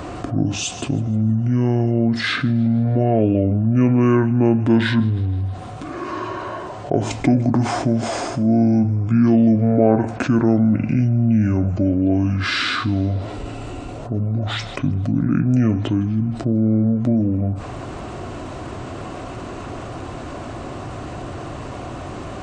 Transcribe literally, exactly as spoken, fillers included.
Просто у меня очень мало. У меня, наверное, даже автографов белым маркером и не было еще. А может и были? Нет, один, по-моему, был.